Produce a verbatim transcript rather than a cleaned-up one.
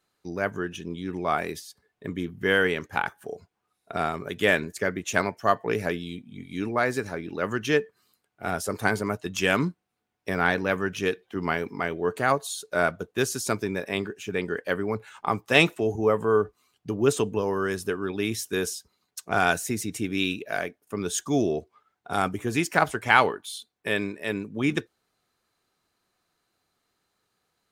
leverage and utilize and be very impactful. Um, again, it's got to be channeled properly, how you, you utilize it, how you leverage it. Uh, sometimes I'm at the gym and I leverage it through my, my workouts. Uh, but this is something that anger should anger everyone. I'm thankful whoever the whistleblower is that released this uh, C C T V uh, from the school, uh, because these cops are cowards. And, and we, the